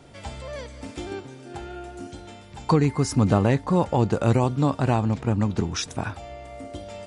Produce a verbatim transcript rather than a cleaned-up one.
Koliko smo daleko od rodno ravnopravnog društva.